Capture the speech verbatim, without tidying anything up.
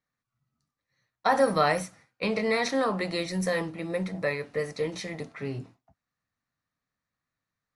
Otherwise, international obligations are implemented by a presidential decree.